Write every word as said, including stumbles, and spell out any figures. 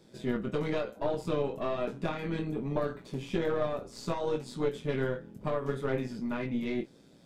Here, but then we got also uh, Diamond Mark Teixeira, solid switch hitter. Power versus righties is ninety-eight.